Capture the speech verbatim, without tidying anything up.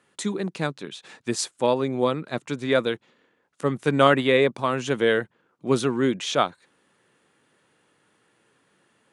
Two encounters, this falling one after the other, from Thénardier upon Javert, was a rude shock.